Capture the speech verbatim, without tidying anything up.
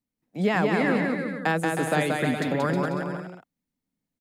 Yeah, yeah, we're, as a society, pretty torn.